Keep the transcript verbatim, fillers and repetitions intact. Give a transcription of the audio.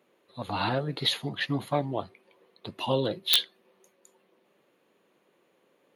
Of a highly dysfunctional family, the Paulitts.